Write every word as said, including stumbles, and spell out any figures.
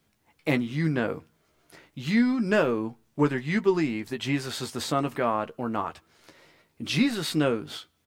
and you know. You know whether you believe that Jesus is the Son of God or not. And Jesus knows